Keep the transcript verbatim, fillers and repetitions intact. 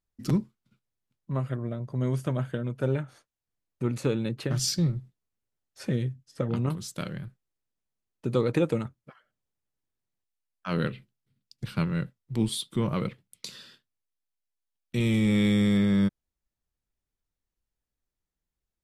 ¿Tú? Manjar blanco. Me gusta más que la Nutella. Dulce del Ah, leche. sí. Sí, está Ah, bueno. pues está bien. Te toca, tírate una. A ver, déjame busco. A ver. Eh,